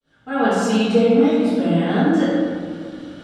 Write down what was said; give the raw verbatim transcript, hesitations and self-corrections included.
I want to see Dave Matthews Band.